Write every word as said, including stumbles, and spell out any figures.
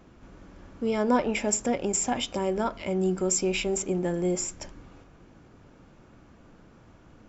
we are not interested in such dialogue and negotiations in the least